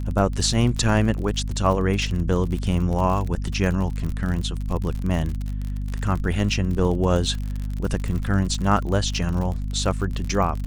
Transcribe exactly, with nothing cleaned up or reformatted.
About the same time at which the Toleration Bill became law with the general concurrence of public men, the Comprehension Bill was, with a concurrence not less general, suffered to drop,